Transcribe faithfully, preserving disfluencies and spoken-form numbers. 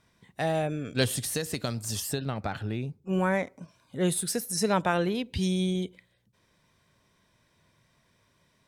Euh, le succès, c'est comme difficile d'en parler. Ouais. Le succès, c'est difficile d'en parler. Puis